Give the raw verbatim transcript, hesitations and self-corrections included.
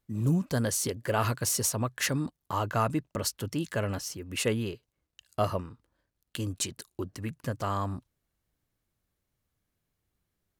नूतनस्य ग्राहकस्य समक्षम् आगामिप्रस्तुतीकरणस्य विषये अहं किञ्चित् उद्विग्नताम्।